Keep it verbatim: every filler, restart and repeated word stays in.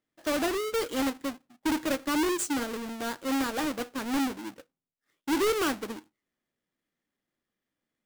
தொடர்ந்து எனக்கு கொடுக்குற கமெண்ட்ஸ்னாலையும் தான் என்னால இதை பண்ண முடியுது. இதே மாதிரி